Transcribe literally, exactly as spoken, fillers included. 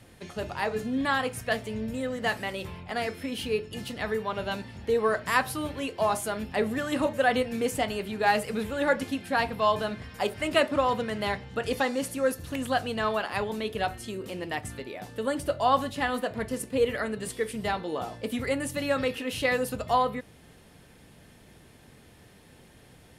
The clip. I was not expecting nearly that many, and I appreciate each and every one of them. They were absolutely awesome. I really hope that I didn't miss any of you guys. It was really hard to keep track of all of them. I think I put all of them in there, but if I missed yours, please let me know and I will make it up to you in the next video. The links to all of the channels that participated are in the description down below. If you were in this video, make sure to share this with all of your